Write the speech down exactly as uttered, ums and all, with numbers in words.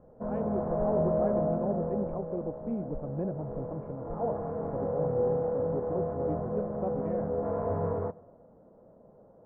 Time is propelled driving at an almost incalculable speed with a minimum consumption of power, but it's only so close to be resistance of the air.